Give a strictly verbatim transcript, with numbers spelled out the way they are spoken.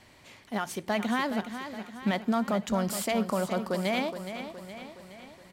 Alors, c'est pas grave. Maintenant, quand on le sait et qu'on le reconnaît,